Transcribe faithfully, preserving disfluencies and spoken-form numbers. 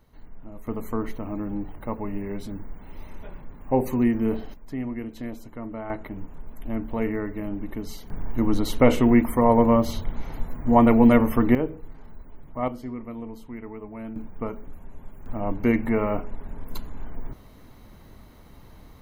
uh, for the first one hundred and couple years, and hopefully the team will get a chance to come back and, and play here again, because it was a special week for all of us, one that we'll never forget. Obviously, it would have been a little sweeter with a win, but uh, big. Uh,